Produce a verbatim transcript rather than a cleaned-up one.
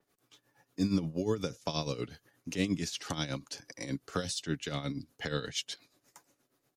In the war that followed, Genghis triumphed and Prester John perished.